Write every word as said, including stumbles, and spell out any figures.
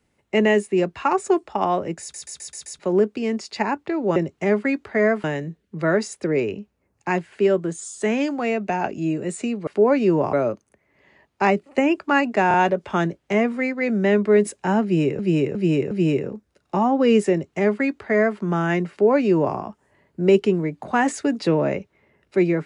And as the Apostle Paul explains Philippians chapter one, in every prayer one, verse three, I feel the same way about you as he wrote for you all wrote. I thank my God upon every remembrance of you, of you, of you, of you, always in every prayer of mine for you all, making requests with joy for your